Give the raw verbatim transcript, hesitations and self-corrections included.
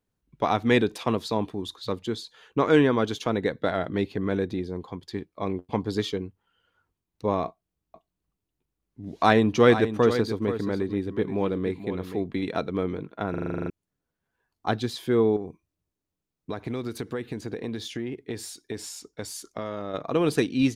but I've made a ton of samples because I've just, not only am I just trying to get better at making melodies and competi- on composition, but I enjoy the I process the of making process melodies of making a bit more than making a full beat at the moment. And I just feel like in order to break into the industry, it's, it's, it's uh, I don't want to say easy,